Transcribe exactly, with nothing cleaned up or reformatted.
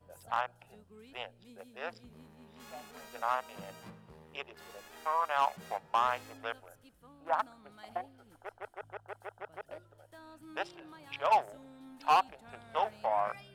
Because I'm convinced that this suffering that I'm in, it is going to turn out for my deliverance. This is Job talking to Zophar